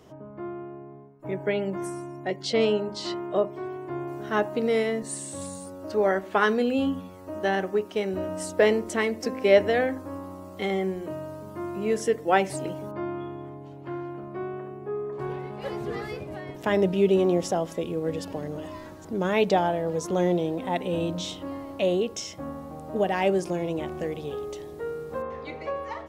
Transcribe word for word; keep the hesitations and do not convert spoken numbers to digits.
It brings a change of happiness to our family, that we can spend time together and use it wisely. Find the beauty in yourself that you were just born with. My daughter was learning at age eight what I was learning at thirty-eight. You think that?